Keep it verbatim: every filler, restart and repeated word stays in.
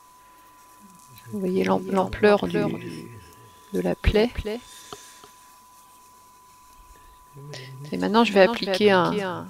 Vous voyez l'ampleur du, de la plaie. Et maintenant, je vais appliquer un,